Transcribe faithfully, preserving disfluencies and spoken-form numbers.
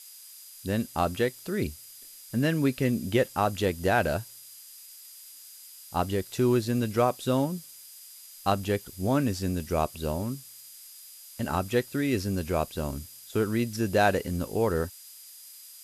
then object three. And then we can get object data. Object two is in the drop zone, object one is in the drop zone, and object three is in the drop zone. So it reads the data in the order